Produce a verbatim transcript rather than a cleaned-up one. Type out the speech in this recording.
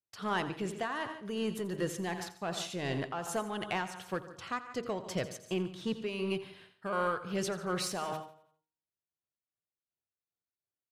time, because that leads into this next question. Uh, someone asked for tactical tips in keeping her, his or herself